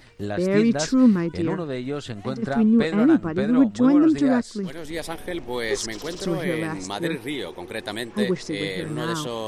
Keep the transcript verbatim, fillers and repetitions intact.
las Very tiendas. True, my dear. En uno de ellos se encuentra Pedro Arán. Pedro, muy buenos días. Buenos días, Ángel. Pues me encuentro en Madrid Río, concretamente en uno de esos